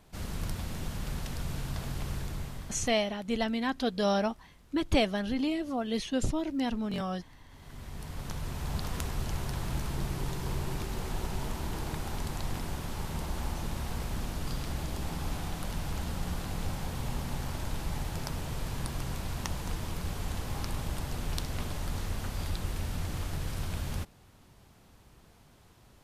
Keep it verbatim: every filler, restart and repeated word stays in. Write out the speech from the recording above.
La sera di laminato d'oro metteva in rilievo le sue forme armoniose.